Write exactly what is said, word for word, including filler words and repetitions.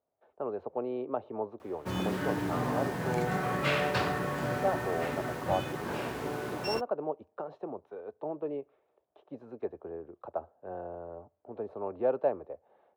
なのでそこにまあ紐づくようにこの人の関係ある人がこうなんか変わってくる。その中でも一貫してもずっと本当に聞き続けてくれる方、えー、本当にそのリアルタイムで